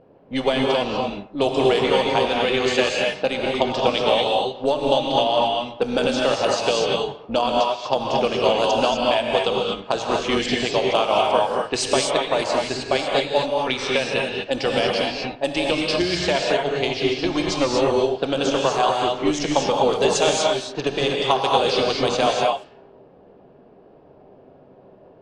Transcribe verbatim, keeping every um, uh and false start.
You went on local radio, Highland Radio said that he would come to Donegal. One month on, the Minister has still not come to Donegal, has not met with them, has refused to take up that offer, despite the crisis, despite the unprecedented intervention. Indeed, on two separate occasions, two weeks in a row, the Minister for Health refused to come before this House to debate a topical issue with myself.